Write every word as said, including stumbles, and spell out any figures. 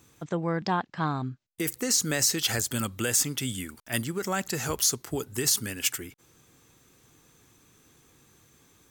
of the word dot com. If this message has been a blessing to you and you would like to help support this ministry,